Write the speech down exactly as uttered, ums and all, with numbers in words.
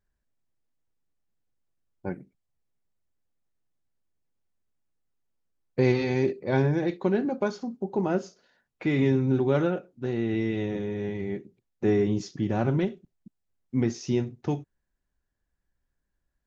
Ok. Eh, eh, con él me pasa un poco más que en lugar de, de inspirarme, me siento